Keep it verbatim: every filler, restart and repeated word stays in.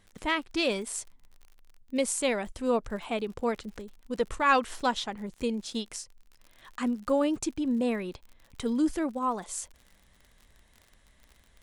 Fact is," Miss Sarah threw up her head importantly, with a proud flush on her thin cheeks, "I'm going to be married to Luther Wallace."